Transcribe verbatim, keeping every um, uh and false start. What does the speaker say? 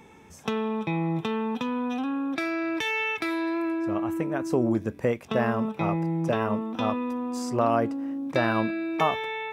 So I think that's all with the pick. Down, up, down, up, slide, down, up,